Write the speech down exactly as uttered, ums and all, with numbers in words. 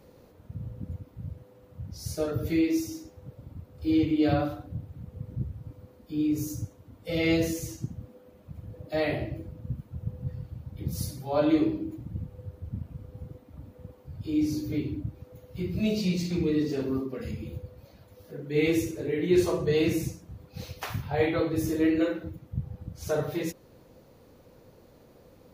surface area is S and its volume is V. इतनी चीज की मुझे जरूरत पड़ेगी. Base, radius of base, height of the cylinder, surface